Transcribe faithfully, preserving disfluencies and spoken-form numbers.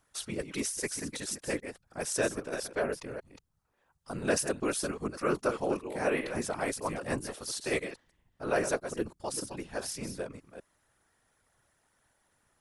three at least six inches thick, I said with asperity. Unless the person who drilled the hole carried his eyes on the ends of a stick, Eliza couldn't possibly have seen them.